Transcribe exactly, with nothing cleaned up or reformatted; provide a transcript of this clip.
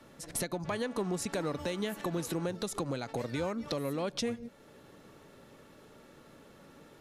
Se acompañan con música norteña, como instrumentos como el acordeón, tololoche,